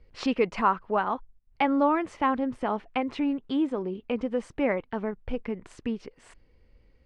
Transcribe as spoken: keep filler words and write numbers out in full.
She could talk well, and Lawrence found himself entering easily into the spirit of her piquant speeches.